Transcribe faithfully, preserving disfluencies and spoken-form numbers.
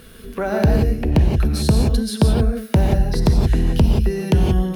bright. Consultants work fast, keep it on